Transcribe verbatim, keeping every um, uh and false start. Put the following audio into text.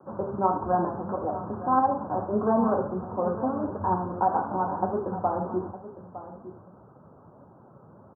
It's not grammatical exercise. I think grammar is important, and I, I, I would advise you.